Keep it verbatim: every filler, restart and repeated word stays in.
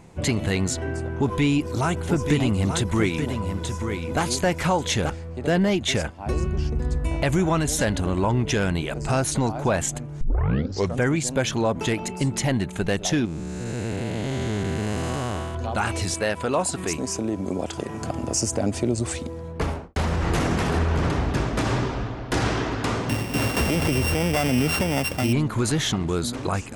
things would be like forbidding him to breathe. That's their culture, their nature. Everyone is sent on a long journey, a personal quest, or a very special object intended for their tomb. That is their philosophy. Das ist deren Philosophie. The Inquisition was like